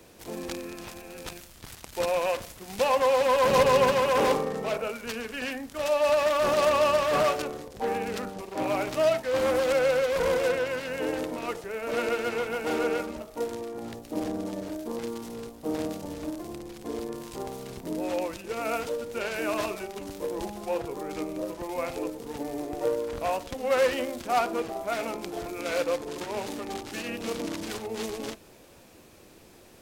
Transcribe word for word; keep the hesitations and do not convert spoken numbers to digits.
But tomorrow, by the living God, we'll rise again, again. Oh, yesterday our little troop was ridden through and through. Our swaying tattered pennons led a broken, beaten few.